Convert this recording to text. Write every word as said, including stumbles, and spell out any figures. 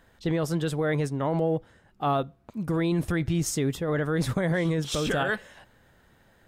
Jimmy Olsen just wearing his normal uh, green three-piece suit or whatever he's wearing, his bow tie. Sure.